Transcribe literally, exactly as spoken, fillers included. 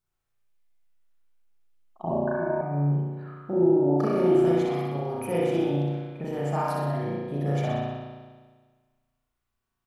嗯，我我可以跟你分享一个我最近就是发生的一个小